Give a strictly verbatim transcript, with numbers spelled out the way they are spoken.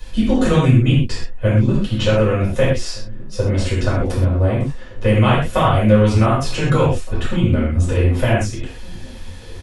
People can only meet and look each other in the face, said Mister Templeton at length. They might find there was not such a gulf between them as they had fancied.